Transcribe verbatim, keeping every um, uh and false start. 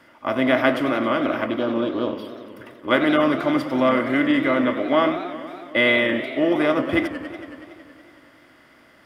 I think I had to in that moment. I had to go Malik Willis. Let me know in the comments below, who do you go number one, and all the other picks.